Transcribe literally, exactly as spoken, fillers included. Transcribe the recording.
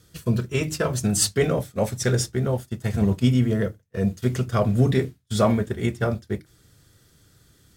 von der E T H, wir sind ein Spin-off, ein offizielles Spin-off. Die Technologie, die wir entwickelt haben, wurde zusammen mit der E T H entwickelt.